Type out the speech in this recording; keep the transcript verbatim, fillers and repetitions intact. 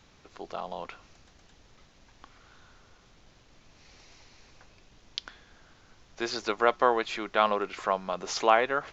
the full download. This is the wrapper which you downloaded from uh, the slider